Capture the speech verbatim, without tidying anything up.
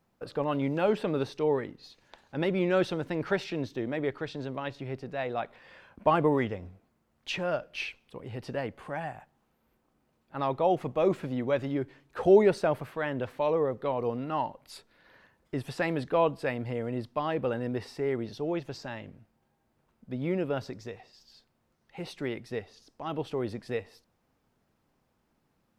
that's gone on. You know some of the stories. And maybe you know some of the things Christians do. Maybe a Christian's invited you here today, like Bible reading, church, that's what you're here today, prayer. And our goal for both of you, whether you call yourself a friend, a follower of God or not, is the same as God's aim here in his Bible and in this series. It's always the same. The universe exists. History exists. Bible stories exist.